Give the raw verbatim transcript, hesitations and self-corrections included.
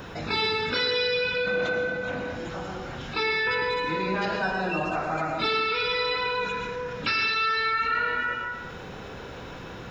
Hinahanap natin ang nota, parang